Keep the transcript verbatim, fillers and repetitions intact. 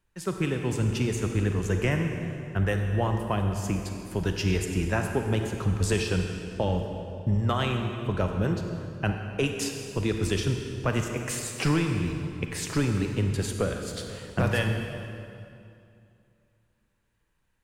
S O P levels and G S O P levels again, and then one final seat for the G S T. That's what makes a composition of nine for government and eight for the opposition, but it's extremely, extremely interspersed. And That's then